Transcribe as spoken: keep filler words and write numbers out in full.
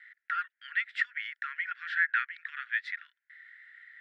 তার অনেক ছবি তামিল ভাষায় ডাবিং করা হয়েছিল।